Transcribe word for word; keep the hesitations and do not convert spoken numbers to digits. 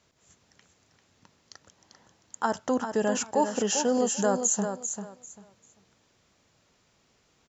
артур пирожков решила сдаться